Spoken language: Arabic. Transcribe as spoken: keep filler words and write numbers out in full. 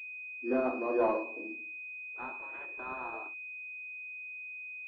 لا ما بيعرف.